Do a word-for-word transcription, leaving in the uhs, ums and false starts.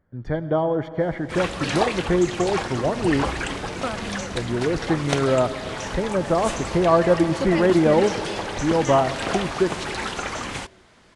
And ten dollars cash or check to join the Page Force for one week. And you list in your uh, payments off to K R W C Radio, P O Box two six